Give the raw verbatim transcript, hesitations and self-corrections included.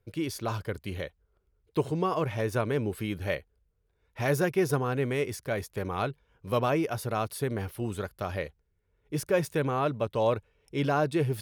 کی اصلاح کرتی ہے۔ تخمہ اور ہیضہ میں مفید ہے۔ ہیضہ کے زمانے میں اس کا استعمال وبائی اثرات سے محفوظ رکھتا ہے۔ اس کا استعمال بطور علاج حفظ